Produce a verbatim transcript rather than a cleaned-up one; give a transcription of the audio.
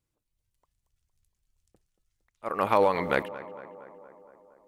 I don't know how long I'm back.